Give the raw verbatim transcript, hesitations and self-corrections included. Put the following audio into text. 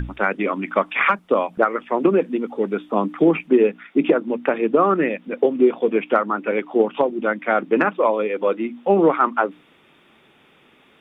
متحده آمریکا که حتی در رفراندوم اقلیم کردستان پشت به یکی از متحدان عمده خودش در منطقه کردها بودن کرد به نفع آقای عبادی، اون رو هم از